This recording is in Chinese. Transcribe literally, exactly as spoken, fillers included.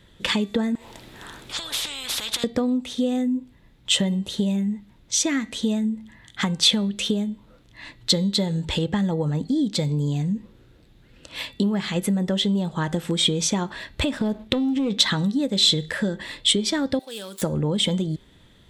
开端。后续随着冬天、春天、夏天和秋天，整整陪伴了我们一整年。因为孩子们都是念华德福学校，配合冬日长夜的时刻，学校都会有走螺旋的仪，